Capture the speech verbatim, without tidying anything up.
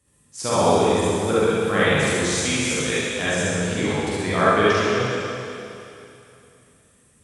So is the flippant phrase which speaks of it as an appeal to the arbitrary.